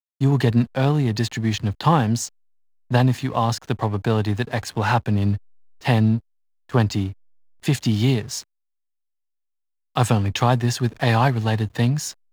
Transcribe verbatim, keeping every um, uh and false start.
you will get an earlier distribution of times than if you ask the probability that X will happen in ten, twenty, fifty years. I've only tried this with A I-related things,